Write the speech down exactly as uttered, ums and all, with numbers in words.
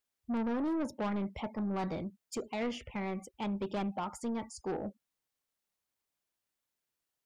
Maloney was born in Peckham, London, to Irish parents and began boxing at school.